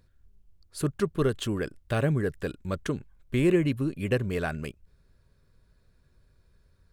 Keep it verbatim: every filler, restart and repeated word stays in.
சுற்றுப்புறச் சூழல் தரமிழத்தல் மற்றும் பேரழிவு இடர் மேலாண்மை.